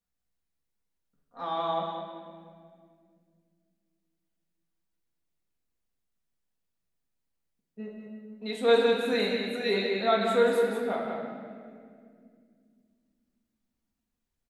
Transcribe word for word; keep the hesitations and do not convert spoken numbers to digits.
啊，你你你说的是自营自营，啊？你说的是 scooter。